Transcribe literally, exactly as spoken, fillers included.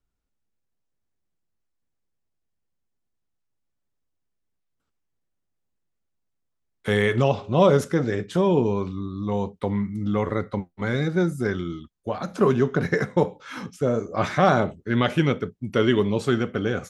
Eh, no, no, es que de hecho lo, tom- lo retomé desde el cuatro, yo creo. O sea, ajá, imagínate, te digo, no soy de peleas,